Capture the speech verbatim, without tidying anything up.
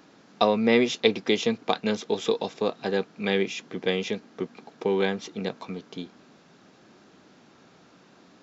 our marriage education partners also offer other marriage preparation programmes in the community